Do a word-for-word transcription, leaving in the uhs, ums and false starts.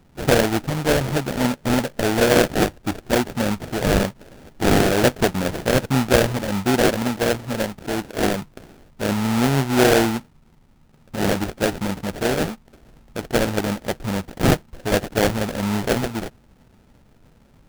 So we can go ahead and add a layer of displacement to uh, the electrode mesh. So let me go ahead and do that. I'm going to go ahead and create um, a new zero uh, displacement material. Let's go ahead and open it up. Let's go ahead and use any of the